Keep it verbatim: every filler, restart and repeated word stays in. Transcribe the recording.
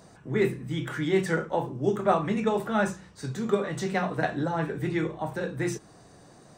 with the creator of Walkabout Mini Golf, guys. So do go and check out that live video after this.